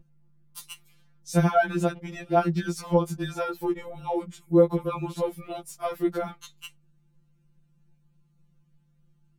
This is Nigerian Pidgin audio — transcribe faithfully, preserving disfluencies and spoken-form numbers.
Sahara Desert being the largest hot desert for the world, where cover most of North Africa.